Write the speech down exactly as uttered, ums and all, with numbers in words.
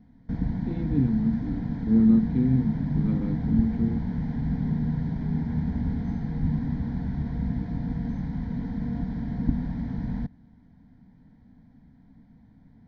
Sí, sería más fácil. De verdad que les agradezco mucho.